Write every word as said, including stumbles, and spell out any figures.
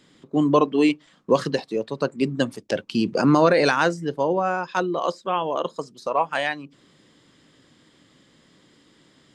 تكون برضو ايه واخد احتياطاتك جدا في التركيب. اما ورق العزل فهو حل اسرع وارخص بصراحة يعني.